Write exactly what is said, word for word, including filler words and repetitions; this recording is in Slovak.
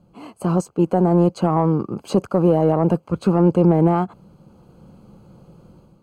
sa ho spýta na niečo a on všetko vie a ja len tak počúvam tie mená.